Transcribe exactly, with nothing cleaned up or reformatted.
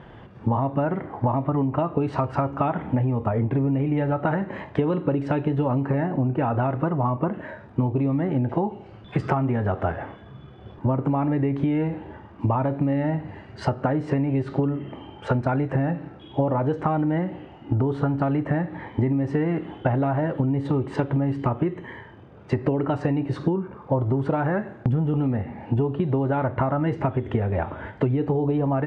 वहाँ पर वहाँ पर उनका कोई साक्षात्कार नहीं होता, इंटरव्यू नहीं लिया जाता है। केवल परीक्षा के जो अंक हैं उनके आधार पर वहाँ पर नौकरियों में इनको स्थान दिया जाता है। वर्तमान में देखिए भारत में सत्ताईस सैनिक स्कूल संचालित हैं और राजस्थान में दो संचालित हैं, जिनमें से पहला है उन्नीस सौ इकसठ में स्थापित चित्तौड़ का सैनिक स्कूल और दूसरा है झुंझुनू में, जो कि दो हज़ार अठारह में स्थापित किया गया। तो ये तो हो गई हमारे